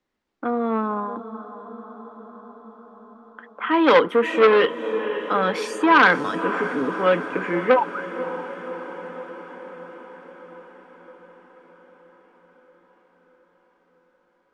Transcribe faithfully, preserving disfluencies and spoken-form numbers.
嗯。它有就是，呃，馅儿吗？就是比如说就是肉